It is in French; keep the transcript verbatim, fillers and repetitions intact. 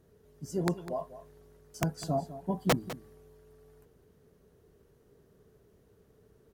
zéro trois, cinq cents Cantigny